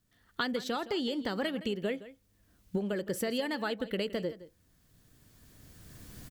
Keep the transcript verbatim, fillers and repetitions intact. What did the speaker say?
அந்த ஷாட்டை ஏன் தவற விட்டீர்கள்? உங்களுக்கு சரியான வாய்ப்பு கிடைத்தது.